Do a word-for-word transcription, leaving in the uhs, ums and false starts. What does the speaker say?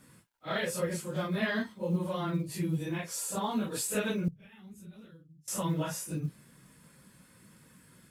Alright, so I guess we're done there. We'll move on to the next song, number seven, Bounce, another song less than